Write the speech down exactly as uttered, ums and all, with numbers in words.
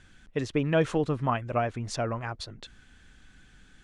It has been no fault of mine that I have been so long absent.